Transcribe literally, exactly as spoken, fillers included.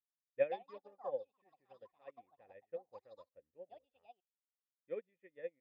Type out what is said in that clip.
两人结婚后，事实上的差异带来生活上的很多摩擦，尤其是言语。